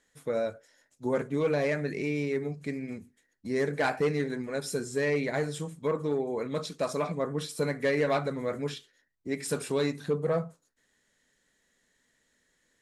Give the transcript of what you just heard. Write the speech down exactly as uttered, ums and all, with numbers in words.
جوارديولا هيعمل ايه، ممكن يرجع تاني للمنافسه ازاي. عايز اشوف برضو الماتش بتاع صلاح مرموش السنه الجايه بعد ما مرموش يكسب شويه خبره.